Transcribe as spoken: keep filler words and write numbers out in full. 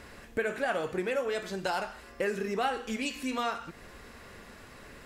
Pero claro, primero voy a presentar el rival y víctima